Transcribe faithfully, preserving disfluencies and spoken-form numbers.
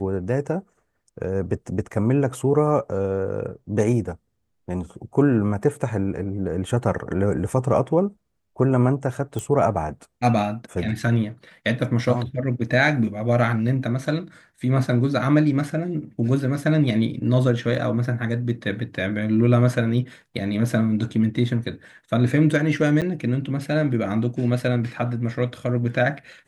وداتا آه، بت بتكمل لك صورة آه، بعيدة. يعني كل ما تفتح ال- ال- الشتر ل- لفترة أطول، كل ما أنت خدت صورة أبعد. ابعد يعني فدي ثانيه. يعني انت في مشروع اه التخرج بتاعك بيبقى عباره عن ان انت مثلا في مثلا جزء عملي مثلا وجزء مثلا يعني نظري شويه، او مثلا حاجات بت بتعملوا لها مثلا ايه، يعني مثلا دوكيومنتيشن كده. فاللي فهمته يعني شويه منك ان انتوا مثلا بيبقى عندكم مثلا بتحدد مشروع التخرج بتاعك